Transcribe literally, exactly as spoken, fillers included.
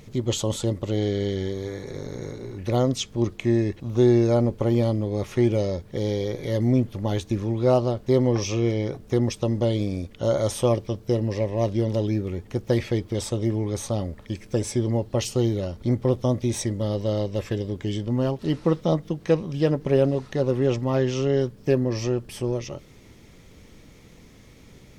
e são sempre grandes porque de ano para ano a feira é, é muito mais divulgada. Temos, temos também a, a sorte de termos a Rádio Onda Livre, que tem feito essa divulgação e que tem sido uma parceira importantíssima da, da Feira do Queijo e do Mel, e portanto de ano para ano cada vez mais temos pessoas